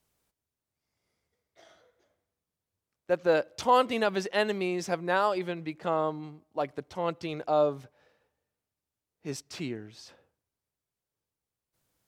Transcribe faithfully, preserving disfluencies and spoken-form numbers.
That the taunting of his enemies have now even become like the taunting of his tears.